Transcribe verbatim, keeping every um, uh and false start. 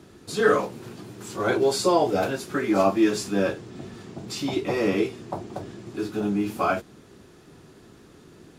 zero. All right, we'll solve that. It's pretty obvious that T A is going to be five.